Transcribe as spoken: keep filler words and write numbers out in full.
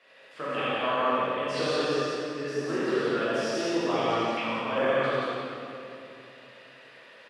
from that carpet. And so this this laser thread stabilizes on whatever's